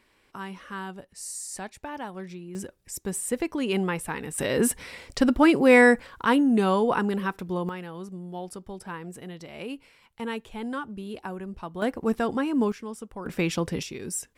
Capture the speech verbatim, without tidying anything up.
I have such bad allergies, specifically in my sinuses, to the point where I know I'm going to have to blow my nose multiple times in a day, and I cannot be out in public without my emotional support facial tissues.